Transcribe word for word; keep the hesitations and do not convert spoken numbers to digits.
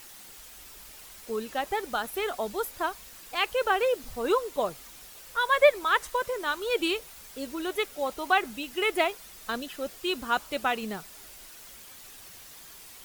কলকাতার বাসের অবস্থা একেবারেই ভয়ঙ্কর! আমাদের মাঝপথে নামিয়ে দিয়ে এগুলো যে কতবার বিগড়ে যায় আমি সত্যিই ভাবতে পারি না।